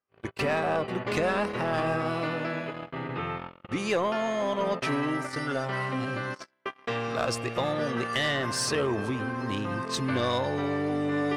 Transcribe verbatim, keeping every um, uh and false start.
Look out, look out, beyond all truth and lies lies the only answer we need to know.